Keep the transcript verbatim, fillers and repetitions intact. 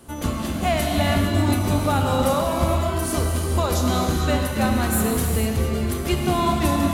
Ele é muito valoroso, pois não perca mais seu tempo e tome um